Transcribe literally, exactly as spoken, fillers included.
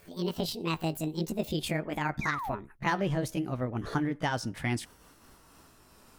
inefficient methods and into the future with our platform. Proudly hosting over one hundred thousand transcripts.